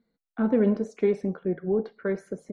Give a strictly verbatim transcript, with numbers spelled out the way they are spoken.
Other industries include wood processing